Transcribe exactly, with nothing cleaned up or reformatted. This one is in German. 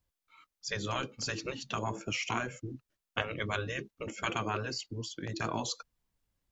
Sie sollten sich nicht darauf versteifen, einen überlebten Föderalismus wieder auszugraben.